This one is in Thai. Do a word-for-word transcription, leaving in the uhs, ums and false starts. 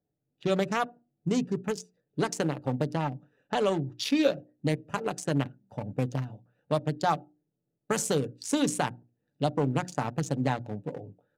เชื่อไหมครับนี่คือลักษณะของพระเจ้าให้เราเชื่อในพระลักษณะของพระเจ้าว่าพระเจ้าประเสริฐซื่อสัตย์และพระองค์รักษาพระสัญญาของพระองค์